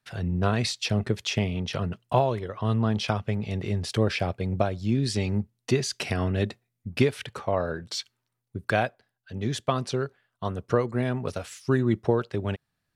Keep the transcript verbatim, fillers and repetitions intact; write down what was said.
a nice chunk of change on all your online shopping and in-store shopping by using discounted gift cards. We've got a new sponsor on the program with a free report. They went